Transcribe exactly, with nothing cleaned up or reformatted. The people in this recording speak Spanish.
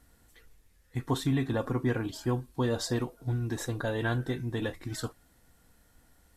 Es posible que la propia religión pueda ser un desencadenante de la esquizofrenia.